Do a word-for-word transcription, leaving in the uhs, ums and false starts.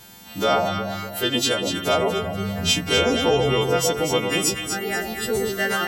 Da, felicitări, Citaro. Și pe încă o preoteasă cum vă numiți? Maria Niciu de la